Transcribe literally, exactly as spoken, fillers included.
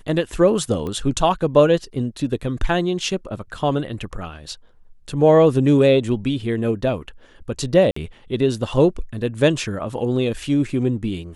and it throws those who talk about it into the companionship of a common enterprise. Tomorrow the new age will be here, no doubt, but today it is the hope and adventure of only a few human beings.